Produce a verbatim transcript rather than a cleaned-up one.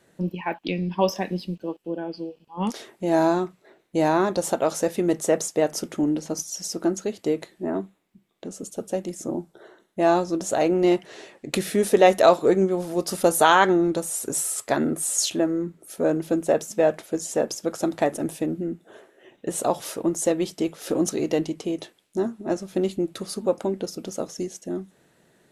und die hat ihren Haushalt nicht im Griff oder so, ne? Ja, ja, das hat auch sehr viel mit Selbstwert zu tun. Das hast, das hast du ganz richtig. Ja, das ist tatsächlich so. Ja, so das eigene Gefühl vielleicht auch irgendwo zu versagen, das ist ganz schlimm für, für den Selbstwert, für das Selbstwirksamkeitsempfinden. Ist auch für uns sehr wichtig, für unsere Identität. Ne? Also finde ich ein tu- super Punkt, dass du das auch siehst, ja.